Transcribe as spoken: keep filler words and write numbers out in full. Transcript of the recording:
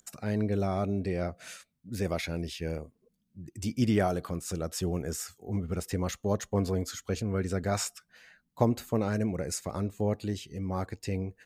eingeladen, der sehr wahrscheinlich äh, die ideale Konstellation ist, um über das Thema Sportsponsoring zu sprechen, weil dieser Gast kommt von einem oder ist verantwortlich im Marketing